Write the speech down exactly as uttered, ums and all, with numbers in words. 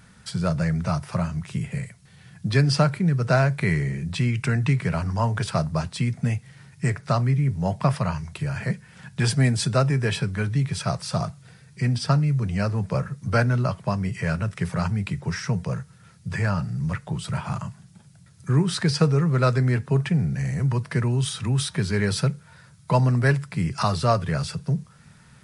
से ज्यादा इमदाद फराहम की है। जिन साकी ने बताया कि जी ट्वेंटी के रहनुमाओं के साथ बातचीत ने एक तामीरी मौका फराहम किया है जिसमें इंसदादी दहशतगर्दी के साथ साथ इंसानी बुनियादों पर बैनुल अक़वामी एआनत की फराहमी की कोशिशों पर ध्यान मरकूज रहा। रूस के सदर व्लादिमीर पुतिन ने बुध के रोज रूस के ज़ेर असर कॉमनवेल्थ की आज़ाद रियासतों